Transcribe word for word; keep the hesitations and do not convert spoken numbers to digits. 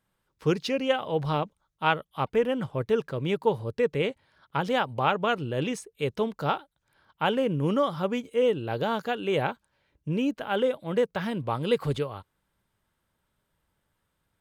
ᱯᱷᱟᱨᱪᱟ ᱨᱮᱭᱟᱜ ᱚᱵᱷᱟᱵ ᱟᱨ ᱟᱯᱮᱨᱮᱱ ᱦᱳᱴᱮᱞ ᱠᱟᱹᱢᱤᱭᱟᱹ ᱠᱚ ᱦᱚᱛᱮᱛᱮ ᱟᱞᱮᱭᱟᱜ ᱵᱟᱨ ᱵᱟᱨ ᱞᱟᱹᱞᱤᱥ ᱮᱛᱚᱢ ᱠᱟᱜ ᱟᱞᱮ ᱱᱩᱱᱟᱹᱜ ᱦᱟᱹᱵᱤᱡ ᱮ ᱞᱟᱸᱜᱟ ᱟᱠᱟᱫ ᱞᱮᱭᱟ ᱾ ᱱᱤᱛ ᱟᱞᱮ ᱚᱸᱰᱮ ᱛᱟᱦᱮᱱ ᱵᱟᱝᱞᱮ ᱠᱷᱚᱡᱚᱜᱼᱟ ᱾